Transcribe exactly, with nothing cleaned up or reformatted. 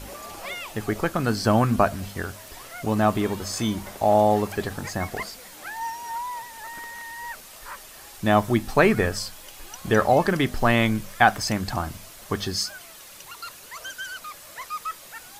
If we click on the zone button here, we'll now be able to see all of the different samples. Now if we play this, they're all going to be playing at the same time, which is